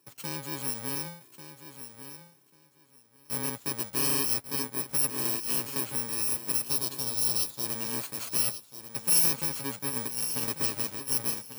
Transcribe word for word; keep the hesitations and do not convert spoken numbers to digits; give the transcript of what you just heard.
changes in you, changes in you. And then for the day, I think we'll probably add social media, I'll probably turn that up so that I'm used to stuff. I think the intensity is going to be